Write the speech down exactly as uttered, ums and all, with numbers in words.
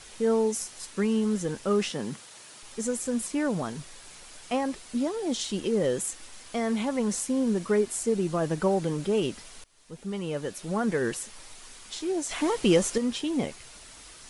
hills, streams, and ocean, is a sincere one. And young as she is, and having seen the great city by the Golden Gate, with many of its wonders, she is happiest in Chinook.